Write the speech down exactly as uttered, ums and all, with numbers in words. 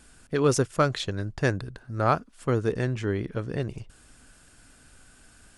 It was a function intended not for the injury of any.